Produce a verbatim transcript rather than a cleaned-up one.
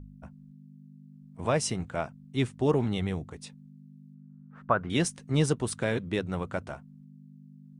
Васенька, и впору мне мяукать. В подъезд не запускают бедного кота.